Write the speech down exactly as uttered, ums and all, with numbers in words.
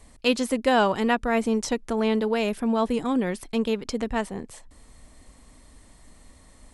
Ages ago, an uprising took the land away from wealthy owners and gave it to the peasants.